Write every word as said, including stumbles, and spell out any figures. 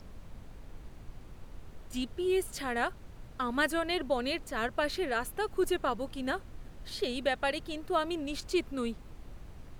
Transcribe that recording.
GPS ছাড়া আমাজনের বনের চারপাশে রাস্তা খুঁজে পাবো কিনা সেই ব্যাপারে কিন্তু আমি নিশ্চিত নই।